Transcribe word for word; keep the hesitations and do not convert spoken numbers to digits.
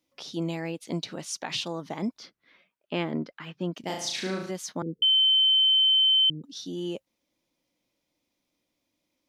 he narrates into a special event. And I think that's true of this one. He